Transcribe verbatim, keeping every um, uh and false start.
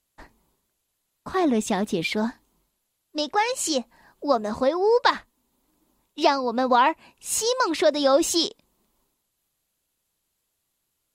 快乐小姐说：“没关系，我们回屋吧，让我们玩西蒙说的游戏。”